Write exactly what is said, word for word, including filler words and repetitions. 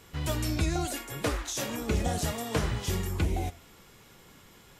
The music puts you in a zone.